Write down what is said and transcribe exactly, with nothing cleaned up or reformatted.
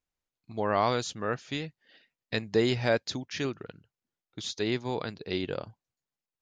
Morales Murphy, and they had two children, Gustavo and Ada.